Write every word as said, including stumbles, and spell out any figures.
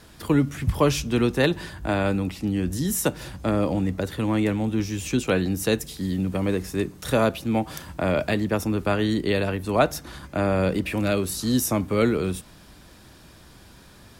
le plus proche de l'hôtel, euh, donc ligne dix. Euh, on n'est pas très loin également de Jussieu sur la ligne sept qui nous permet d'accéder très rapidement euh, à l'hypercentre de Paris et à la rive droite. Euh, et puis on a aussi Saint-Paul euh,